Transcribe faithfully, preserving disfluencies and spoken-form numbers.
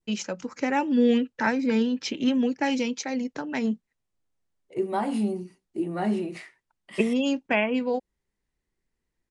lista, porque era muita gente e muita gente ali também. Imagino, imagino. Ir em pé e vol